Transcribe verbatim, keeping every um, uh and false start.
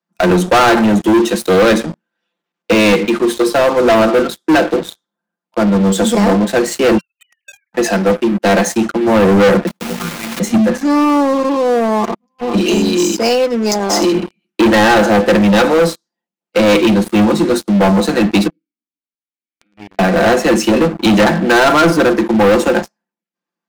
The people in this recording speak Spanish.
a los baños, duchas, todo eso. Eh, y justo estábamos lavando los platos cuando nos asomamos al cielo, empezando a pintar así como de verde, como casitas. No, y, ¿en serio? Sí, y nada, o sea, terminamos eh, y nos fuimos y nos tumbamos en el piso, hacia el cielo, y ya, nada más durante como dos horas.